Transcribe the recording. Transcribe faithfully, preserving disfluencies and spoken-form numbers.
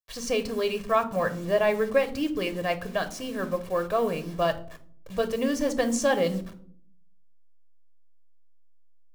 to say to Lady Throckmorton that I regret deeply that I could not see her before going, but, but the news has been sudden,